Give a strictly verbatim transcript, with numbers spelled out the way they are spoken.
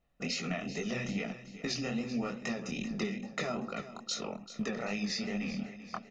tradicional del área es la lengua tati del Cáucaso, de raíz iraní.